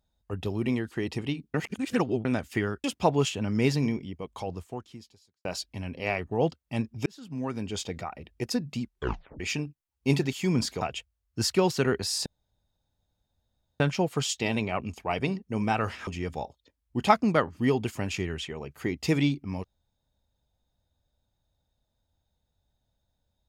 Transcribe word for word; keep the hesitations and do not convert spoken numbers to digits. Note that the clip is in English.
are diluting your creativity, or you're going to open that fear. Just published an amazing new ebook called The Four Keys to Success in an A I World. And this is more than just a guide. It's a deep exploration into the human skill, the skills that are essential for standing out and thriving, no matter how you evolve. We're talking about real differentiators here, like creativity, emotion,